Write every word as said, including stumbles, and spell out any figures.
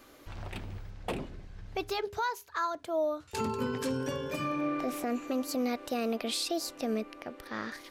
Mit dem Postauto. Das Sandmännchen hat dir eine Geschichte mitgebracht.